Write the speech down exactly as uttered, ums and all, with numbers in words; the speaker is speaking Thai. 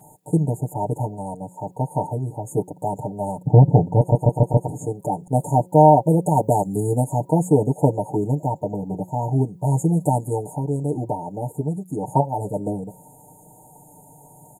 ขึ้นรถไฟฟ้าไปทำงานนะครับก็ขอให้มีความสุขกับการทำงานเพราะผมก็ขอขอขอขอเช่นกันนะครับก็บรรยากาศแบบนี้นะครับก็ชวนทุกคนมาคุยเรื่องการประเมินมูลค่าหุ้นซึ่งเป็นการโยงเข้าเรื่องได้อุบาทนะคือไม่ได้เกี่ยวข้องอะไรกันเลยนะ